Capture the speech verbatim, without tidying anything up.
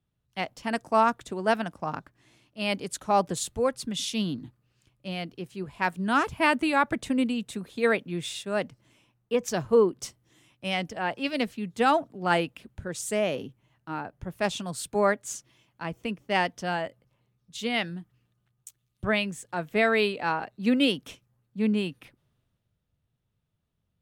at ten o'clock to eleven o'clock, and it's called The Sports Machine. And if you have not had the opportunity to hear it, you should. It's a hoot. And uh, even if you don't like, per se, uh, professional sports, I think that uh, Jim brings a very uh, unique, unique